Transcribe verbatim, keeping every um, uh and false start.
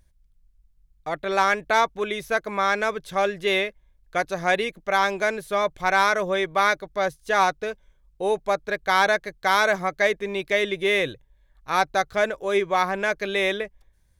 Atlanta पुलिसक मानब छल जे कचहरीक प्राङ्गणसँ फरार होयबाक पश्चात ओ पत्रकारक कार हँकैत निकलि गेल, आ तखन ओहि वाहनक लेल